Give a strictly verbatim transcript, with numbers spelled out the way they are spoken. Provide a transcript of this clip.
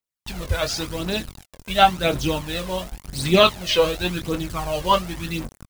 که متاسفانه این هم در جامعه ما زیاد مشاهده میکنیم، فراوان میبینیم